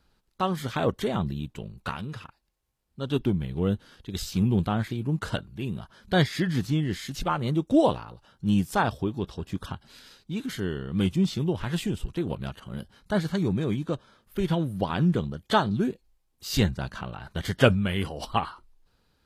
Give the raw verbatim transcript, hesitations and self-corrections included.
当时还有这样的一种感慨，那这对美国人这个行动当然是一种肯定啊。但时至今日，十七八年就过来了，你再回过头去看，一个是美军行动还是迅速，这个我们要承认，但是它有没有一个非常完整的战略？现在看来那是真没有啊。